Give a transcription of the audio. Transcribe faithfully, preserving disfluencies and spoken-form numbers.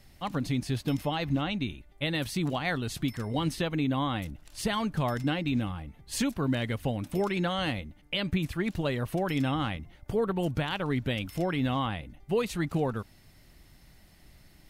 Operating system five ninety, N F C wireless speaker one seventy-nine, sound card ninety-nine, super megaphone forty-nine, M P three player forty-nine, portable battery bank forty-nine, voice recorder